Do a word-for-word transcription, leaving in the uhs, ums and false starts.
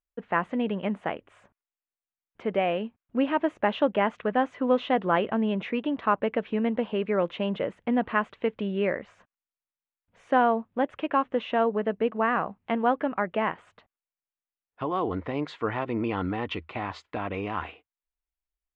with fascinating insights. Today, we have a special guest with us who will shed light on the intriguing topic of human behavioral changes in the past fifty years. So, let's kick off the show with a big wow and welcome our guest. Hello and thanks for having me on Magic Cast dot A I.